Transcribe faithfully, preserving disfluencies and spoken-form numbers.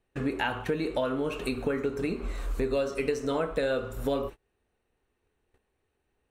should be actually almost equal to three, because it is not uh, verb